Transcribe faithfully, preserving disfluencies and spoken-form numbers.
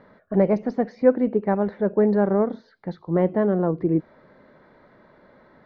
En aquesta secció criticava els freqüents errors que es cometen en la utilització